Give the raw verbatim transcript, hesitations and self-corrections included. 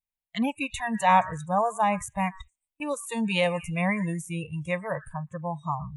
And if he turns out as well as I expect, he will soon be able to marry Lucy and give her a comfortable home.